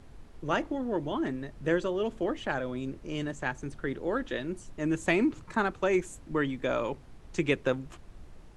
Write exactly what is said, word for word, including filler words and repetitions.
like World War One, there's a little foreshadowing in Assassin's Creed Origins in the same kind of place where you go to get the